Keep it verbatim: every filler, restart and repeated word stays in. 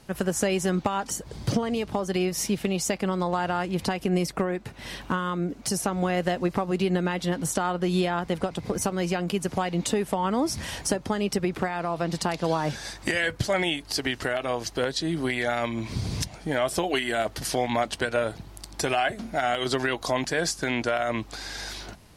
For the season, but plenty of positives. You finished second on the ladder. You've taken this group um, to somewhere that we probably didn't imagine at the start of the year. They've got to put, some of these young kids have played in two finals, so plenty to be proud of and to take away. Yeah, plenty to be proud of, Birchie. We, um, you know, I thought we uh, performed much better today. Uh, it was a real contest, and um,